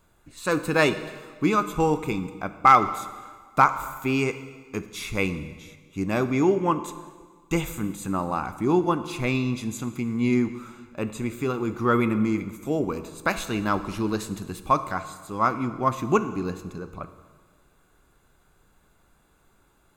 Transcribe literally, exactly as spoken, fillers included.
So today we are talking about that fear of change. You know, we all want difference in our life. We all want change and something new, and to feel like we're growing and moving forward, especially now because you'll listen to this podcast, so whilst you wouldn't be listening to the pod.